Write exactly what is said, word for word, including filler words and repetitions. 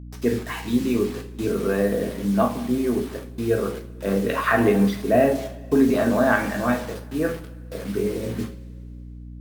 التفكير التحليلي والتفكير النقدي والتفكير حل المشكلات، كل دي أنواع من أنواع التفكير